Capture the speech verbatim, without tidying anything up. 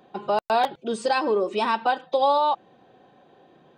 पर दूसरा हुरूफ यहाँ पर तो